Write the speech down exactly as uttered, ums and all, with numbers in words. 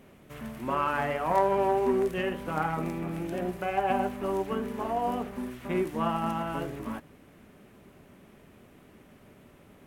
My oldest son in battle was lost. He was my